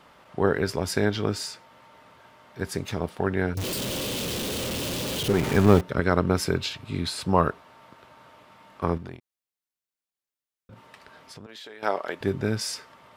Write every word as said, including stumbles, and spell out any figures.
Where is Los Angeles? It's in California. And look, I got a message. You smart on the. So let me show you how I did this.